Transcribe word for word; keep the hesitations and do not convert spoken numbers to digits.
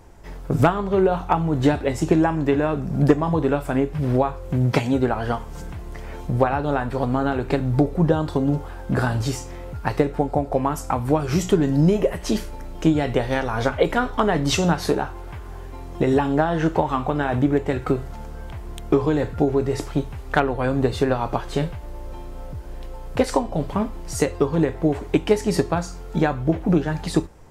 Vendre leur âme au diable ainsi que l'âme de leur, des membres de leur famille pour pouvoir gagner de l'argent. Voilà dans l'environnement dans lequel beaucoup d'entre nous grandissent, à tel point qu'on commence à voir juste le négatif qu'il y a derrière l'argent. Et quand on additionne à cela les langages qu'on rencontre dans la Bible tels que « Heureux les pauvres d'esprit, car le royaume des cieux leur appartient », qu'est-ce qu'on comprend? C'est « heureux les pauvres ». Et qu'est-ce qui se passe? Il y a beaucoup de gens qui se